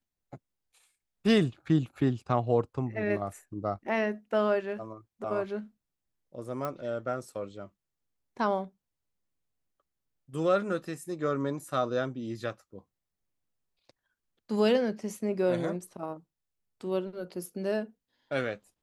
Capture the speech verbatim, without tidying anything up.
Fil, fil, fil. Tam hortum buldun Evet. aslında. Evet, doğru. Tamam, tamam. Doğru. O zaman e, ben soracağım. Tamam. Duvarın ötesini görmeni sağlayan bir icat bu. Duvarın ötesini Hı hı. görmemiz sağ. Duvarın ötesinde Evet.